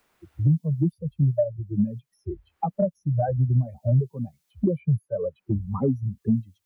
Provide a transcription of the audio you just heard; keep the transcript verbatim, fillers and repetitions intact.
Junto à versatilidade do Magic City, a praticidade do My Honda Connect e a chancela de quem mais entende de